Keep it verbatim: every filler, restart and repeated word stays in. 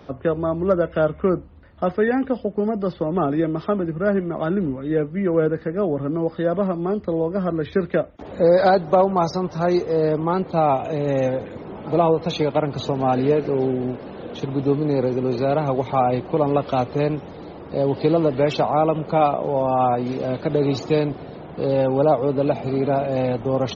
habka maamulada qaarkood afayeenka xukuumadda Soomaaliya Maxamed Ibraahim Macallim ayaa V O A da kaga warramay waxyaabaha maanta looga hadlay shirka aad baa u mahadsan tahay maanta golaha tashiga qaranka Soomaaliyeed oo shir gudoominaya ra'iisul wasaaraha waxa ay kulan la qaateen wakiilada beesha caalamka oo ay ka dhageysteen walaacooda la xiriira doorashada